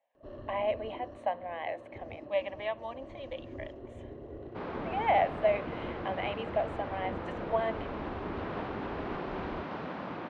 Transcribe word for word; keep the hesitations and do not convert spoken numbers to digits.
I we had Sunrise come in. We're going to be on morning T V, friends. Yeah, so um, Amy's got Sunrise, just one